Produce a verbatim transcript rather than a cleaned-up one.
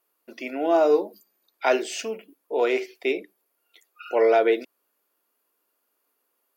continuado al sudoeste por la avenida